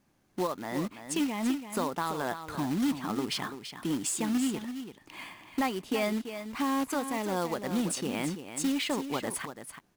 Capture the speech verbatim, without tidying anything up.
我们竟然走到了同一条路上，并相遇了。那一天，他坐在了我的面前，接受我的采。